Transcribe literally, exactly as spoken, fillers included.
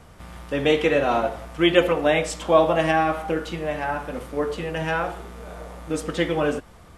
They make it in uh, three different lengths, twelve and a half, thirteen and a half, and a fourteen and a half. This particular one is